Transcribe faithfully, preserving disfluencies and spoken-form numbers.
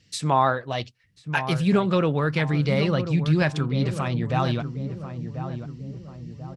smart, like smart, if you don't go to work every day, like you do have to redefine your value.